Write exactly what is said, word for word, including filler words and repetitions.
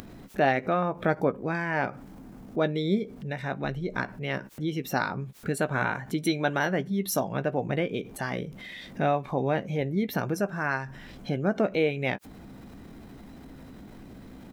แต่ก็ปรากฏว่าวันนี้นะครับวันที่อัดเนี่ยยี่สิบสามพฤษภาจริงๆมันมาตั้งแต่ยี่สิบสองแต่ผมไม่ได้เอะใจเออผมว่าเห็นยี่สิบสามพฤษภาเห็นว่าตัวเองเนี่ย